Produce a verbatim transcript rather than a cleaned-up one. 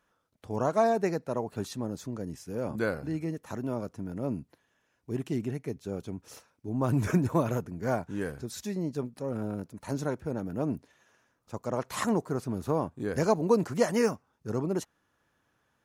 돌아가야 되겠다라고 결심하는 순간이 있어요. 네. 근데 이게 이제 다른 영화 같으면은 뭐 이렇게 얘기를 했겠죠. 좀 못 만든 영화라든가 예. 좀 수준이 좀, 좀 단순하게 표현하면은 젓가락을 탁 놓고 일어서면서 예. 내가 본 건 그게 아니에요. 여러분들은